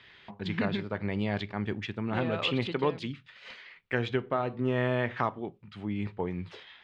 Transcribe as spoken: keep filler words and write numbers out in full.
říká, že to tak není a říkám, že už je to mnohem jo, lepší, určitě. Než to bylo dřív. Každopádně chápu tvůj point.